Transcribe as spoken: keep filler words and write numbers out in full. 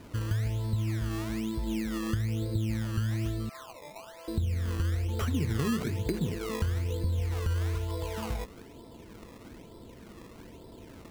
Pretty amazing, isn't it?